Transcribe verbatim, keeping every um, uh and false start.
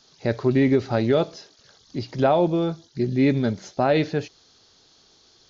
Herr Kollege Fayot, ich glaube, wir leben in zwei verschiedenen